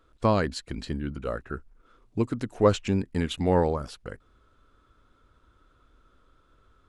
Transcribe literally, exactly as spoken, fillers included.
Besides, continued the doctor, look at the question in its moral aspect.